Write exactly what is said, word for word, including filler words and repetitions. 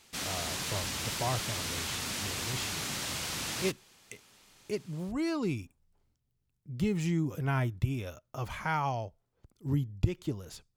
uh, from the Farr Foundation here in Michigan. It, it it really gives you an idea of how ridiculous